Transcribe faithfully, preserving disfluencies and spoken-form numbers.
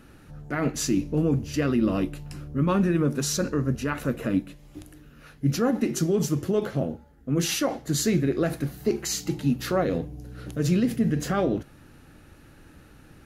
bouncy, almost jelly-like, reminded him of the centre of a Jaffa cake. He dragged it towards the plug hole and was shocked to see that it left a thick, sticky trail. As he lifted the towel